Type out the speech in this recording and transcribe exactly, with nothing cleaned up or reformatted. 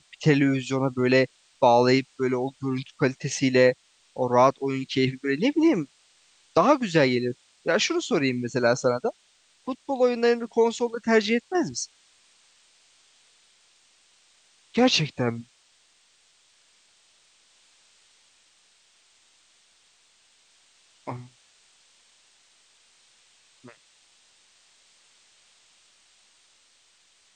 bir televizyona böyle bağlayıp böyle o görüntü kalitesiyle o rahat oyun keyfi böyle ne bileyim daha güzel gelir. Ya şunu sorayım mesela sana da. Futbol oyunlarını konsolda tercih etmez misin? Gerçekten mi? Ah,